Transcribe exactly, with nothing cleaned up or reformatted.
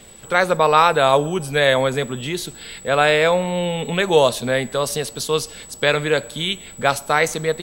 Atrás da balada, a Woods, né, é um exemplo disso, ela é um, um negócio, né? Então, assim, as pessoas esperam vir aqui, gastar e ser bem atendidas.